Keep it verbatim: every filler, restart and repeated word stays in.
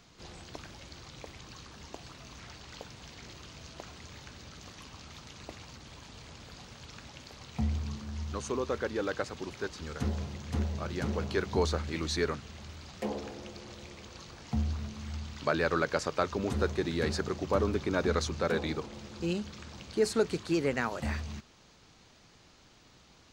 No solo atacarían la casa por usted, señora. Harían cualquier cosa, y lo hicieron. Balearon la casa tal como usted quería y se preocuparon de que nadie resultara herido. ¿Y qué es lo que quieren ahora?